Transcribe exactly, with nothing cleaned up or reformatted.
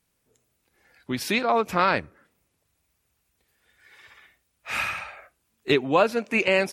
We see it all the time. It wasn't the answer